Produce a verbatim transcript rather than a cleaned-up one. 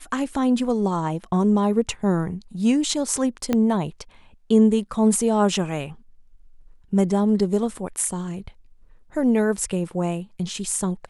If I find you alive on my return, you shall sleep tonight in the conciergerie." Madame de Villefort sighed. Her nerves gave way, and she sunk